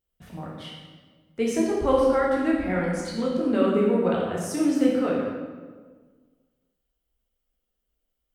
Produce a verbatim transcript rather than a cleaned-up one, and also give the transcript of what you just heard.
March. They sent a postcard to their parents to let them know they were well as soon as they could.